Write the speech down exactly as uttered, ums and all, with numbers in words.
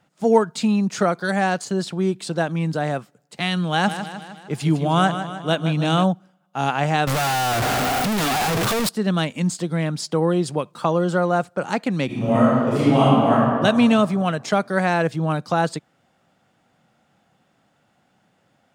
fourteen trucker hats this week, so that means I have ten left. If you, if you want, want, let, let me know. Uh, I have, uh, you know, I posted in my Instagram stories what colors are left, but I can make more if you want more. Let me know if you want a trucker hat, if you want a classic